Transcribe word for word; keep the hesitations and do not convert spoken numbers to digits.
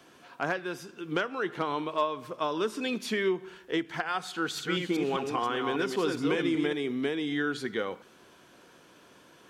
I had this memory come of uh, listening to a pastor speaking one time, and this was many, many, many years ago.